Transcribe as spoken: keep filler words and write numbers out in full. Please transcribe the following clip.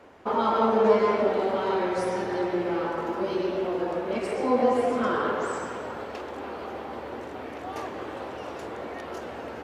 All the medical flyers and then we are waiting for the next service times.